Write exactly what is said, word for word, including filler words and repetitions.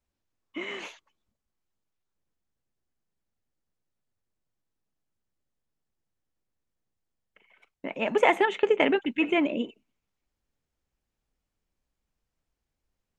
يعني بصي، اصل أنا مشكلتي تقريبا في البيتزا ان ايه.